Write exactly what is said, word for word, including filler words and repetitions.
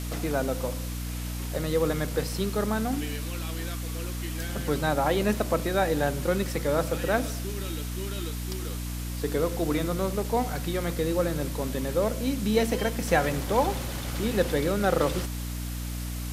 Partida, loco. Ahí me llevo el eme pe cinco, hermano. Vivimos la vida como lo que pues nada, ahí en esta partida el Antronic se quedó hasta atrás. Se quedó cubriéndonos, loco. Aquí yo me quedé igual en el contenedor. Y vi a ese crack que se aventó. Y le pegué una rojiza.